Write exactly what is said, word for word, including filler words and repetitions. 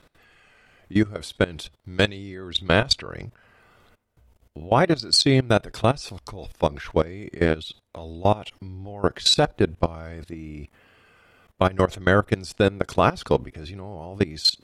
you have spent many years mastering, why does it seem that the classical feng shui is a lot more accepted by the by North Americans than the classical? Because, you know, all these